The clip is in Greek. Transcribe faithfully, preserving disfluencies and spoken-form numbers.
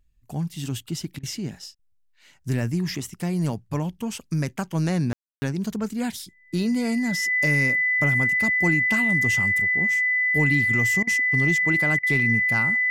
εικόνα της Ρωσικής Εκκλησίας. Δηλαδή ουσιαστικά είναι ο πρώτος μετά τον ένα, δηλαδή μετά τον Πατριάρχη. Είναι ένας ε, πραγματικά πολυτάλαντος άνθρωπος, πολύγλωσσος, γνωρίζει πολύ καλά και ελληνικά,